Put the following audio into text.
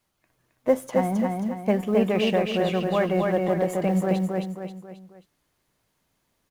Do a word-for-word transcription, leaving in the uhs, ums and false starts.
This time, this time his leadership was rewarded with the distinguished